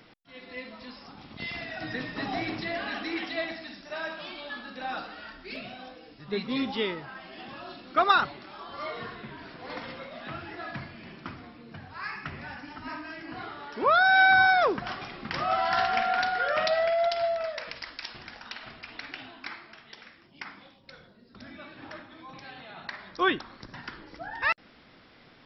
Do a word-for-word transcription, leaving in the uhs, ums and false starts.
They've just the, the D J the D J's just started over the draft. The, the D J. Come on. Woo! Ui!